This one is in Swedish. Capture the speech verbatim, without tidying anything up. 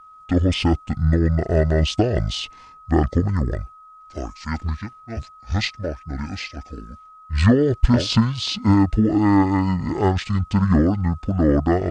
inte har sett någon annanstans. Välkommen Johan. Tack så jättemycket. Ja, höstmarknad i Östra Kongo. Ja, precis. Ja. Eh, på eh, Ernst Interiör nu på lördag.